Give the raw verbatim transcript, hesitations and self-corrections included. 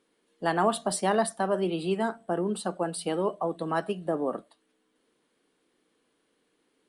La nau espacial estava dirigida per un seqüenciador automàtic de bord.